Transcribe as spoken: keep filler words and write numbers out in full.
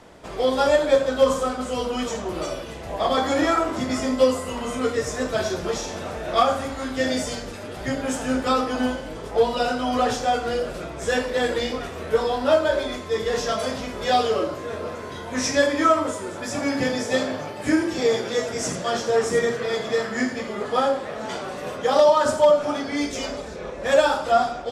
Onlar elbette dostlarımız olduğu için burada. Ama görüyorum ki bizim dostluğumuzun ötesine taşınmış. Artık ülkemizin, Kıbrıs Türk halkının onların uğraşlarını, zevklerini ve onlarla birlikte yaşamı ciddiye alıyorlar. Düşünebiliyor musunuz? Bizim ülkemizde Türkiye'ye bilet kesip maçları seyretmeye giden büyük bir grup var. Yalova Spor Kulübü için her hafta